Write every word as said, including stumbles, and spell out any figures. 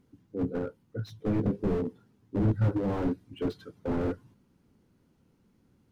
for the breastplate of gold, women have worn just a fire.